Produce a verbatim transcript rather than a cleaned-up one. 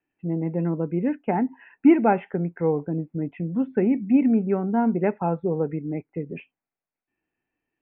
neden olabilirken bir başka mikroorganizma için bu sayı bir milyondan bile fazla olabilmektedir.